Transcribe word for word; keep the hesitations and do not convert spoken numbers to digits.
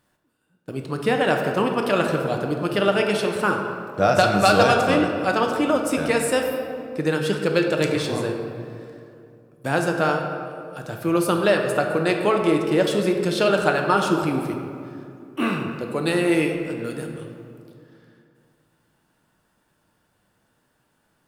אתה מתמכר אליו, כי אתה לא מתמכר לחברה, אתה מתמכר לרגש שלך. אתה מתחיל להוציא כסף כדי להמשיך לקבל את הרגש הזה. ואז אתה, אתה אפילו לא שם לב, אז אתה קונה קולגייט, כי איכשהו זה יתקשר לך למשהו חיובי. אתה קונה, אני לא יודע מה.